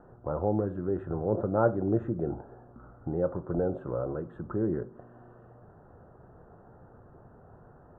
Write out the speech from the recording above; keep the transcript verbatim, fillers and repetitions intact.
my home reservation of Ontonagon, Michigan, in the Upper Peninsula on Lake Superior.